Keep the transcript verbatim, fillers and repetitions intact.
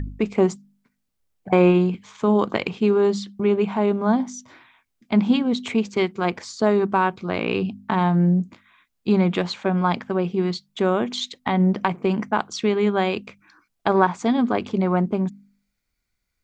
because they thought that he was really homeless, and he was treated like so badly, um you know, just from like the way he was judged. And I think that's really like a lesson of like, you know, when things